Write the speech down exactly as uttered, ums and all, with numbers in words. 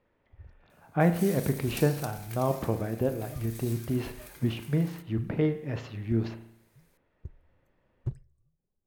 I T applications are now provided like utilities, which means you pay as you use.